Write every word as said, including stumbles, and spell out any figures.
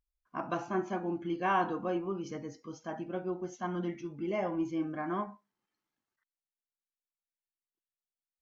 abbastanza complicato. Poi voi vi siete spostati proprio quest'anno del giubileo, mi sembra, no?